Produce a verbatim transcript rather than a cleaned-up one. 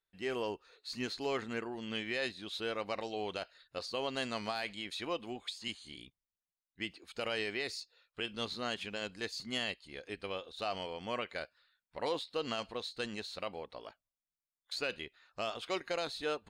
делал с несложной рунной вязью сэра Варлода, основанной на магии всего двух стихий. Ведь вторая вязь, предназначенная для снятия этого самого морока, просто-напросто не сработала. Кстати, а сколько раз я